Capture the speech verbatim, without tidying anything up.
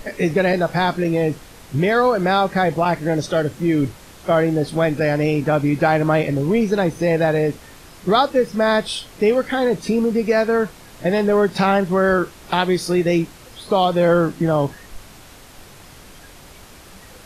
is going to end up happening is Miro and Malachi Black are going to start a feud starting this Wednesday on A E W Dynamite. And the reason I say that is throughout this match, they were kind of teaming together. And then there were times where obviously they saw their, you know,